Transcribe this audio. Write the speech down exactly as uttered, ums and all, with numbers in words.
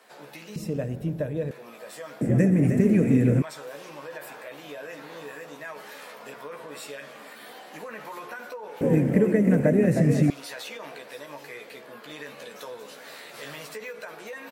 utilice las distintas vías de comunicación del Ministerio y de los demás organismos, de la Fiscalía, del M I D E, del I N A U, del Poder Judicial. Y bueno, y por lo tanto, eh, creo que hay una tarea de sensibilización que tenemos que, que cumplir entre todos. El Ministerio también